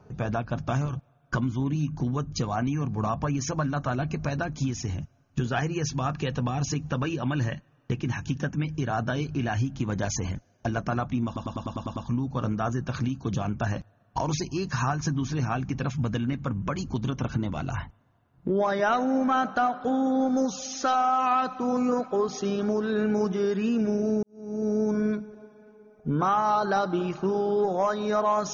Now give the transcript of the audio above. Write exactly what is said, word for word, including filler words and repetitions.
पैदा करता है और कमजोरी, कुव्वत, जवानी और बुढ़ापा ये सब अल्लाह ताला के पैदा किए से है, जो ज़ाहिरी असबाब के एतबार से एक तबई अमल है, लेकिन हकीकत में इरादा इलाही की वजह से है। अल्लाह ताला अपनी मखलूक और अंदाज़े तख्लीक को जानता है और उसे एक हाल से दूसरे हाल की तरफ बदलने पर बड़ी कुदरत रखने वाला है। वयौम तक़ूमु स्साअतु युक़सिमुल मुजरिमून मा लबिथू गैर